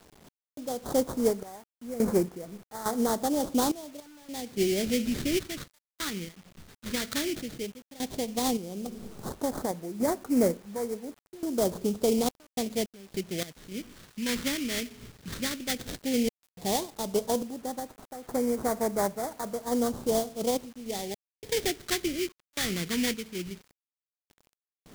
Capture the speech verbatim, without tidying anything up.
do trzeciego językiem. A natomiast mamy ogromną nadzieję, że dzisiejsze spotkanie zakończy się wypracowaniem sposobu, jak my w województwie lubelskim w tej naszej konkretnej sytuacji możemy zadbać wspólnie o to, aby odbudować kształcenie zawodowe, aby ono się rozwijało i dodatkowo i wolnego młodych ludzi